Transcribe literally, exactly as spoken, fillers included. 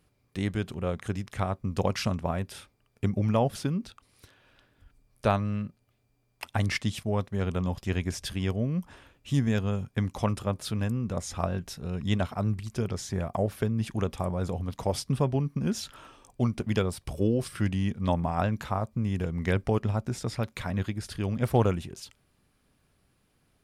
Debit- oder Kreditkarten deutschlandweit im Umlauf sind. Dann ein Stichwort wäre dann noch die Registrierung. Hier wäre im Kontra zu nennen, dass halt äh, je nach Anbieter das sehr aufwendig oder teilweise auch mit Kosten verbunden ist. Und wieder das Pro für die normalen Karten, die jeder im Geldbeutel hat, ist, dass halt keine Registrierung erforderlich ist.